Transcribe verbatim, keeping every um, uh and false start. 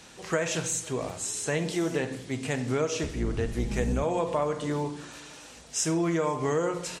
precious to us. Thank you that we can worship you, that we can know about you through your word.